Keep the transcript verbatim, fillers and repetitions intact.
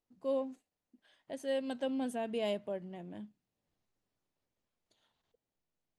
को ऐसे मतलब मज़ा भी आए पढ़ने में।